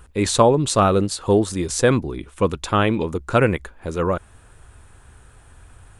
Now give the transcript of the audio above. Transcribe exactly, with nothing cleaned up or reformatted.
A solemn silence holds the assembly, for the time of the Quranic has arrived.